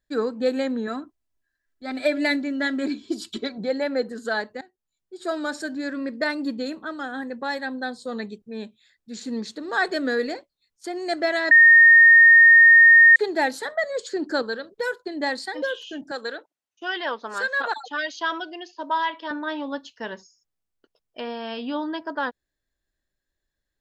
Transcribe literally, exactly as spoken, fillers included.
gelemiyor. Yani evlendiğinden beri hiç gelemedi zaten. Hiç olmazsa diyorum ben gideyim ama hani bayramdan sonra gitmeyi düşünmüştüm. Madem öyle seninle beraber üç gün dersen ben üç gün kalırım. Dört gün dersen dört gün kalırım. Şöyle o zaman Sa- çarşamba günü sabah erkenden yola çıkarız. Ee, yol ne kadar